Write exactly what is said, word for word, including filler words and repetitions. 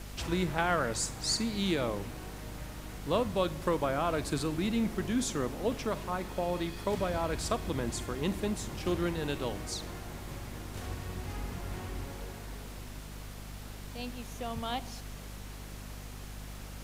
Lee Harris, C E O. Lovebug Probiotics is a leading producer of ultra-high-quality probiotic supplements for infants, children, and adults. Thank you so much.